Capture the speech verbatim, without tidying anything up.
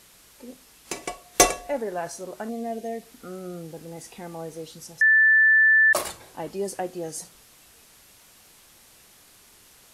Get every last little onion out of there. Mmm, but a nice caramelization sauce. Ideas, ideas.